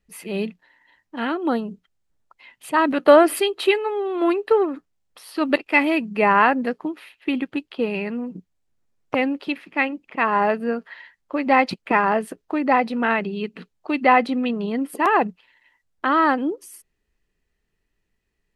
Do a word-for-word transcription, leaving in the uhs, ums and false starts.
Sério? Ah, mãe, sabe, eu tô sentindo muito sobrecarregada com filho pequeno, tendo que ficar em casa, cuidar de casa, cuidar de marido, cuidar de menino, sabe? Ah, não